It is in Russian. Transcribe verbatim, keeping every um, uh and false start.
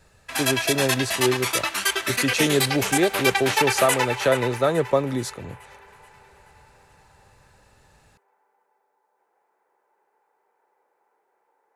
изучения английского языка. И в течение двух лет я получил самые начальные знания по английскому.